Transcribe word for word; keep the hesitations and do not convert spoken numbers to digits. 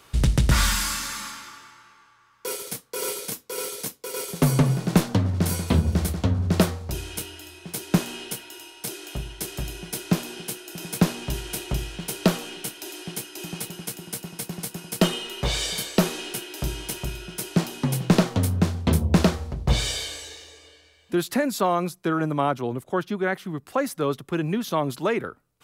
There's ten songs that are in the module, and of course you can actually replace those to put in new songs later.